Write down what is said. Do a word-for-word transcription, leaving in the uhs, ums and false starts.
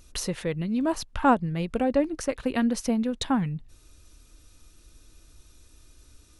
Sir Ferdinand, you must pardon me, but I don't exactly understand your tone.